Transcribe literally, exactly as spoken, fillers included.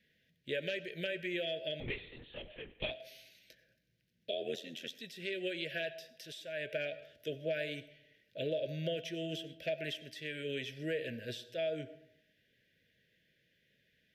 Yeah, maybe maybe I'm missing something, but I was interested to hear what you had to say about the way a lot of modules and published material is written, as though